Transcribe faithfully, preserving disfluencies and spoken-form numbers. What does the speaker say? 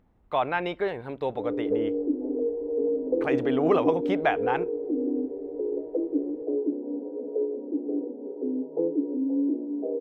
ก่อนหน้านี้ก็ยังทำตัวปกติดีใครจะไปรู้หรอว่าเขาคิดแบบนั้น